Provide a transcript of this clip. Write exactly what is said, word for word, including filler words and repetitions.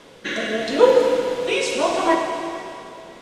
Duke, please welcome our